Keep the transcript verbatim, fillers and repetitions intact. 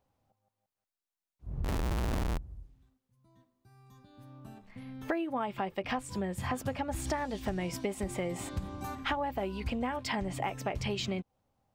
Free Wi-Fi for customers has become a standard for most businesses. However, you can now turn this expectation into